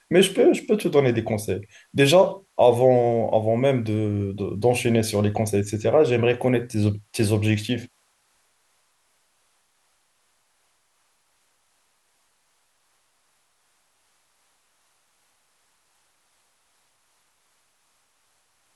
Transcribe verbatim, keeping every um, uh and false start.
Mais je peux, je peux te donner des conseils. Déjà, avant, avant même de, de- d'enchaîner sur les conseils, et cetera, j'aimerais connaître tes, ob- tes objectifs.